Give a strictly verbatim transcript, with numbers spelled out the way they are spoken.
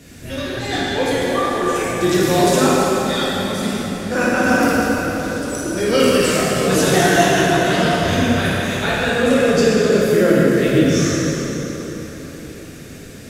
Did your balls drop? Yeah. They literally stopped. I, I really legitimately fear on your face.